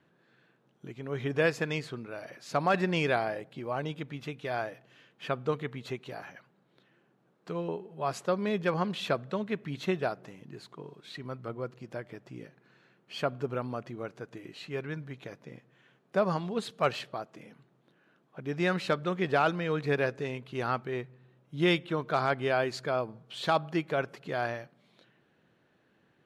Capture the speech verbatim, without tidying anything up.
लेकिन वो हृदय से नहीं सुन रहा है, समझ नहीं रहा है कि वाणी के पीछे क्या है, शब्दों के पीछे क्या है। तो वास्तव में जब हम शब्दों के पीछे जाते हैं, जिसको श्रीमद् भगवत गीता कहती है शब्द ब्रह्म अति वर्तते, श्री अरविंद भी कहते हैं, तब हम वो स्पर्श पाते हैं। और यदि हम शब्दों के जाल में उलझे रहते हैं कि यहाँ पे ये क्यों कहा गया, इसका शाब्दिक अर्थ क्या है,